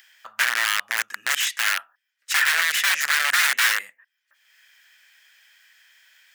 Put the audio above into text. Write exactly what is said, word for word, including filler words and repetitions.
لابد نشته چې همیشه ژوندی دی.